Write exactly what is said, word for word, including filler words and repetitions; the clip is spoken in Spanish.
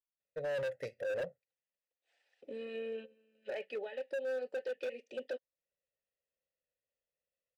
Es un artista, ¿no? Mm, es que igual es como encuentro que es distinto.